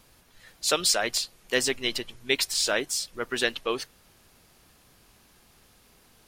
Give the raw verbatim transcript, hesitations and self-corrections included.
Some sites, designated "mixed sites", represent both